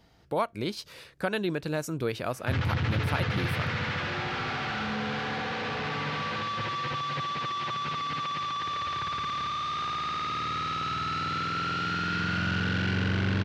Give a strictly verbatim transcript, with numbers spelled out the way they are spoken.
Sportlich können die Mittelhessen durchaus einen packenden Fight liefern.